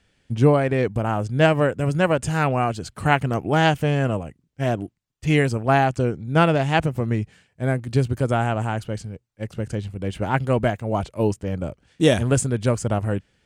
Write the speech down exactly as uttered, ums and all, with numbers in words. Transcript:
enjoyed it, but I was never, there was never a time where I was just cracking up laughing or like had tears of laughter. None of that happened for me. And I, just because I have a high expectation expectation for Dave Chappelle, I can go back and watch old stand up, yeah, and listen to jokes that I've heard